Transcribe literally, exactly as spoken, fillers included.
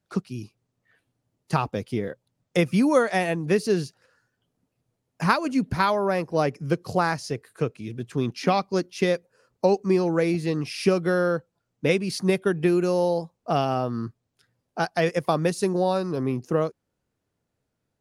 cookie topic here. If you were, and this is, how would you power rank like the classic cookies between chocolate chip, oatmeal raisin, sugar, maybe snickerdoodle? Um, I, I, if I'm missing one, I mean, throw.